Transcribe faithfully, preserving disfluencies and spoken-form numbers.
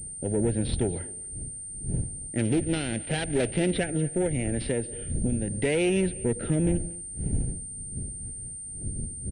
of what was in store. In Luke nine, like ten chapters beforehand, it says, when the days were coming